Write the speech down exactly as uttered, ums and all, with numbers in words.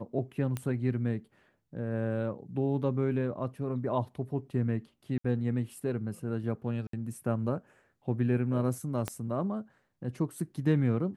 okyanusa girmek, e, doğuda böyle atıyorum bir ahtapot yemek ki ben yemek isterim mesela Japonya'da, Hindistan'da hobilerimin arasında aslında ama e, çok sık gidemiyorum.